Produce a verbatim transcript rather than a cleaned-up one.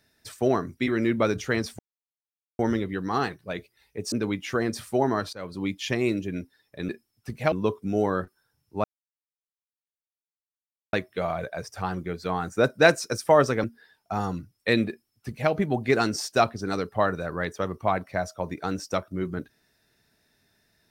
Form, be renewed by the transforming of your mind. Like it's that we transform ourselves, we change, and and to help look more like like God as time goes on. So that that's as far as like I'm um and to help people get unstuck is another part of that, right? So I have a podcast called The Unstuck Movement.